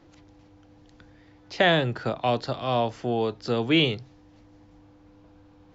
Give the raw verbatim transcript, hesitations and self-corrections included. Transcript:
Tank out of the wind.